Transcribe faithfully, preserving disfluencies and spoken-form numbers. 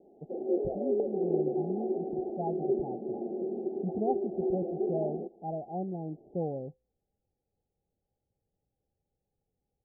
Subscribe to the podcast. You can also support the show at our online store